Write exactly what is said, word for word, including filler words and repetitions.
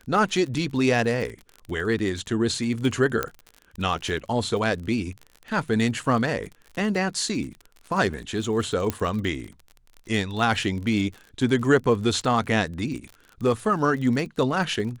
Notch it deeply at A, where it is to receive the trigger. Notch it also at B, half an inch from A, and at C, five inches or so from B. In lashing B to the grip of the stock at D, the firmer you make the lashing,